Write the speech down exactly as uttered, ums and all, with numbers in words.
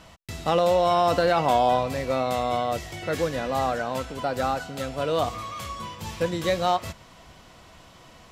Hello 啊，大家好，那个快过年了，然后祝大家新年快乐，身体健康。